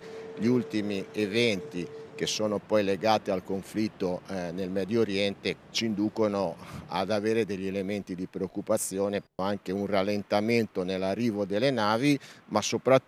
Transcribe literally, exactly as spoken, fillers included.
Gli ultimi eventi che sono poi legati al conflitto eh, nel Medio Oriente ci inducono ad avere degli elementi di preoccupazione, anche un rallentamento nell'arrivo delle navi, ma soprattutto